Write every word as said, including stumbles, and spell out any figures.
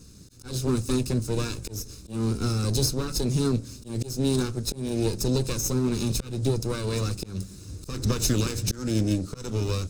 I just want to thank him for that, because, you know, uh, just watching him, you know, gives me an opportunity to look at someone and try to do it the right way like him. Talked about your life journey and the incredible uh,